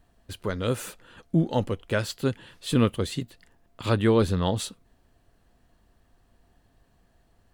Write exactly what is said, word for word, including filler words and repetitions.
point neuf ou en podcast sur notre site Radio Résonance.